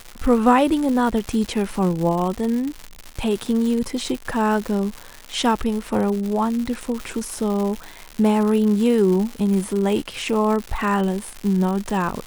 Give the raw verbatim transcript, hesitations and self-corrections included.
providing another teacher for Walden, taking you to Chicago, shopping for a wonderful trousseau, marrying you in his lakeshore palace, no doubt.